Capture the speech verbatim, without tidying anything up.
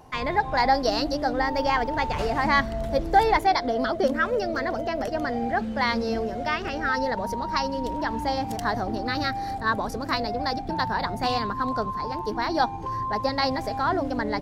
Này nó rất là đơn giản, chỉ cần lên tay ga và chúng ta chạy vậy thôi ha. Thì tuy là xe đạp điện mẫu truyền thống nhưng mà nó vẫn trang bị cho mình rất là nhiều những cái hay ho, như là bộ Smart Key, như những dòng xe thì thời thượng hiện nay ha. À, bộ Smart Key này chúng ta giúp chúng ta khởi động xe mà không cần phải gắn chìa khóa vô. Và trên đây nó sẽ có luôn cho mình là